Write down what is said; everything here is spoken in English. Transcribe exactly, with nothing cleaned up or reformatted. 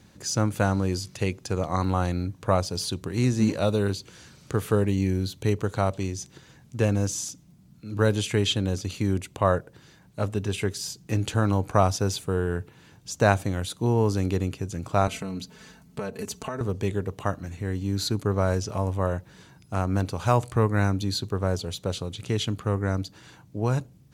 Some families take to the online process super easy. Mm-hmm. Others prefer to use paper copies. Dennis, registration is a huge part of the district's internal process for staffing our schools and getting kids in classrooms. But it's part of a bigger department here. You supervise all of our uh, mental health programs. You supervise our special education programs. What